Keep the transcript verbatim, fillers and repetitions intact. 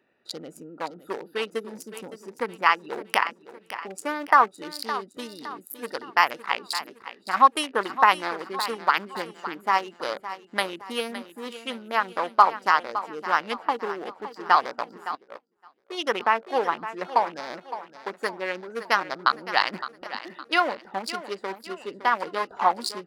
神的新工作，所以这件事情我是更加有感。我现在到职是第四个礼拜的开始，然后第一个礼拜呢，我就是完全处在一个每天资讯量都爆炸的阶段，因为太多我不知道的东西了。第一个礼拜过完之后呢，我整个人就是非常的茫然，因为我同时接收资讯，但我又同时